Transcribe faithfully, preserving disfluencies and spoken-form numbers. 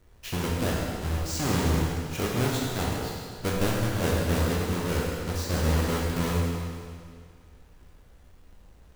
She looked back. Suddenly, shook her surprise, but then her head fell into the road and suddenly broke away.